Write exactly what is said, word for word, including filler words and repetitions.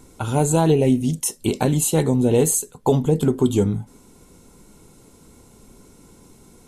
Rasa Leleivyt et Alicia González complètent le podium.